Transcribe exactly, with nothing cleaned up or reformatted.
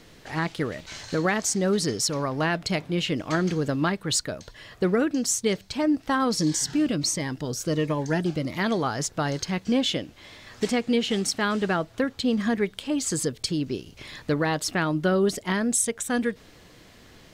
accurate. The rats' noses, or a lab technician armed with a microscope. The rodent sniffed ten thousand sputum samples that had already been analyzed by a technician. The technicians found about thirteen hundred cases of T B. The rats found those and six hundred